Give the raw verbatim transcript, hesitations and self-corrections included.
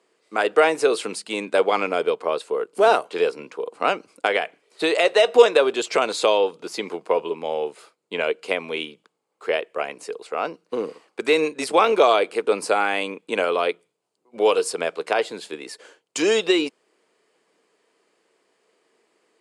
made brain cells from skin. They won a Nobel Prize for it. Wow. twenty twelve, right? Okay. So at that point, they were just trying to solve the simple problem of, you know, can we create brain cells, right? Mm. But then this one guy kept on saying, you know, like, what are some applications for this? Do these